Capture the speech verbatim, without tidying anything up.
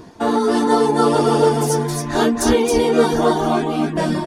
Hunting